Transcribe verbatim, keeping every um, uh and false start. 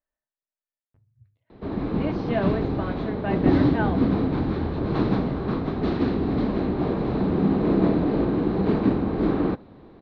This show is sponsored by BetterHelp.